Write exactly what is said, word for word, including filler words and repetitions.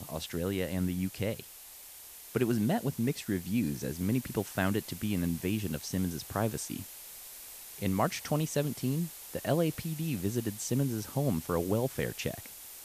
Australia, and the U K. But it was met with mixed reviews, as many people found it to be an invasion of Simmons' privacy. In March twenty seventeen, the L A P D visited Simmons' home for a welfare check.